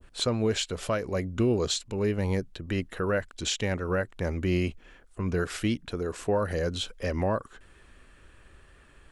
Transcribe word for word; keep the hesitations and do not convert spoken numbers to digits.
Some wish to fight like duelists, believing it to be correct to stand erect and be, from their feet to their foreheads, a mark.